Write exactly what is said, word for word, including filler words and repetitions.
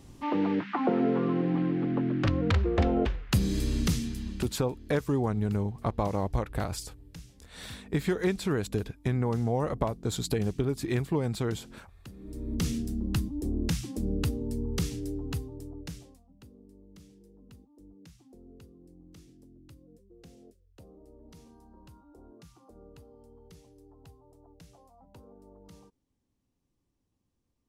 to tell everyone you know about our podcast. If you're interested in knowing more about the sustainability influencers,